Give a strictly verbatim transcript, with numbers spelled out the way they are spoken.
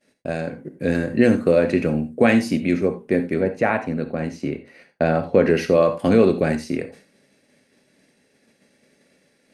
呃呃任何这种关系，比如说比比如说家庭的关系，呃或者说朋友的关系。